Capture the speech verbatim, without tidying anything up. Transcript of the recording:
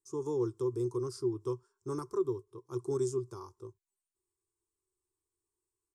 Suo volto, ben conosciuto, non ha prodotto alcun risultato.